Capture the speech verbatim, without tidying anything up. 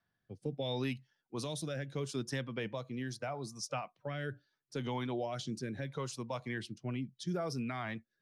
Football League. Was also the head coach of the Tampa Bay Buccaneers. That was the stop prior to going to Washington. Head coach of the Buccaneers from two thousand nine